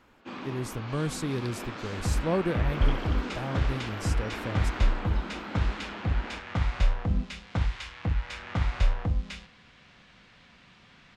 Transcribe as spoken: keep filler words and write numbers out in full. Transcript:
It is the mercy, it is the grace, slow to anger, abounding in steadfast love.